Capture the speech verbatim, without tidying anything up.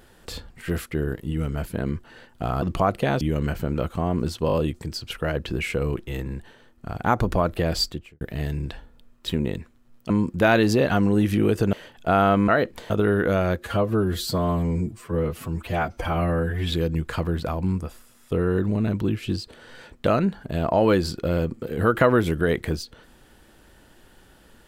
Drifter U M F M, uh, the podcast, U M F M dot com as well. You can subscribe to the show in uh, Apple Podcasts, Stitcher, and TuneIn. Um, that is it. I'm going to leave you with an, um, all right, another uh, cover song for, from Cat Power. She's got a new covers album, the third one I believe she's done. Uh, always, uh, her covers are great because